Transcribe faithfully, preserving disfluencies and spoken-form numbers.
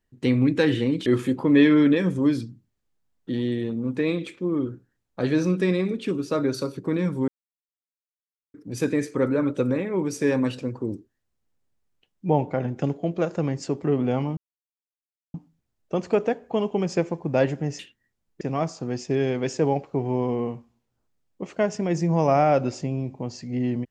Tem muita gente, eu fico meio nervoso. E não tem, tipo, às vezes não tem nem motivo, sabe? Eu só fico nervoso. Você tem esse problema também ou você é mais tranquilo? Bom, cara, entendo completamente seu problema. Tanto que eu até quando eu comecei a faculdade eu pensei, nossa, vai ser, vai ser bom porque eu vou, vou ficar assim mais enrolado, assim, conseguir